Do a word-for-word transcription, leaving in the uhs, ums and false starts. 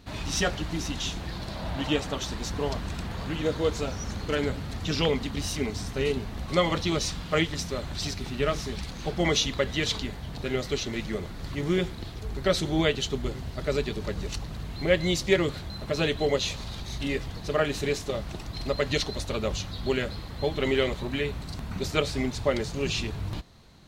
Десятки тысяч людей, оставшихся без крова. Люди находятся в крайне тяжелом депрессивном состоянии. К нам обратилось правительство Российской Федерации по помощи и поддержке дальневосточным регионам. И вы как раз убываете, чтобы оказать эту поддержку. Мы одни из первых оказали помощь и собрали средства на поддержку пострадавших. Более полутора миллионов рублей государственные и муниципальные служащие